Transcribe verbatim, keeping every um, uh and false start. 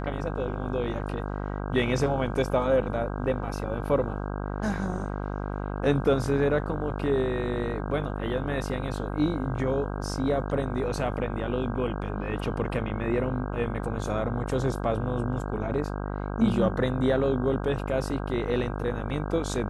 camisa, todo el mundo veía que yo en ese momento estaba de verdad demasiado en forma. Ajá. Entonces era como que, bueno, ellas me decían eso y yo sí aprendí, o sea, aprendí a los golpes, de hecho, porque a mí me dieron, eh, me comenzó a dar muchos espasmos musculares y uh-huh. yo aprendí a los golpes casi que el entrenamiento se